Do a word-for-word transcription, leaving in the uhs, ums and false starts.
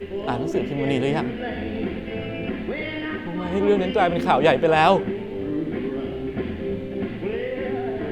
อ่านหนังสือพิมพ์วันนี้หรือยังทำไมเรื่องนั้นกลายเป็นข่าวใหญ่ไปแล้ว